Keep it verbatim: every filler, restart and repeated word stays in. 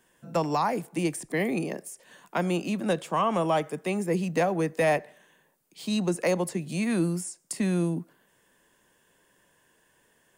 the life, the experience. I mean, even the trauma, like the things that he dealt with that he was able to use to